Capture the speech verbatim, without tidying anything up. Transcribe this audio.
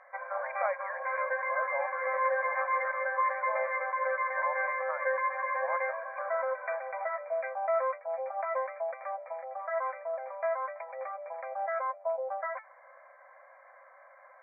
Thirty-five years ago, Buzz Aldrin and Neil Armstrong realized the future for all mankind when they walked on the surface of the moon.